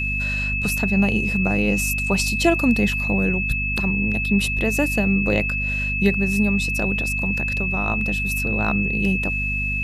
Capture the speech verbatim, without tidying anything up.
postawiona i chyba jest właścicielką tej szkoły lub tam jakimś prezesem, bo jak jakby z nią się cały czas kontaktowałam, też wysyłałam jej to